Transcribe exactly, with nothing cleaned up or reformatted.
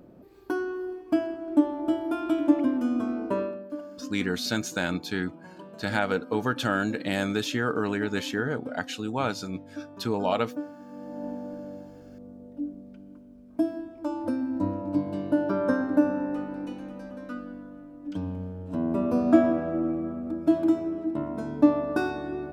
Leaders since then to to have it overturned, and this year, earlier this year, it actually was, and to a lot of